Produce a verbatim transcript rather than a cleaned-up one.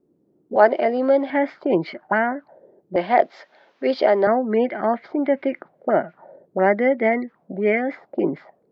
One element has changed are the hats, which are now made of synthetic fur rather than deer skins.